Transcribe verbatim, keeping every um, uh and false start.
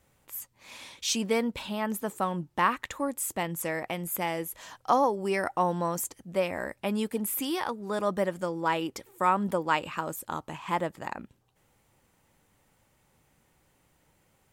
She then pans the phone back towards Spencer and says, "Oh, we're almost there." And you can see a little bit of the light from the lighthouse up ahead of them.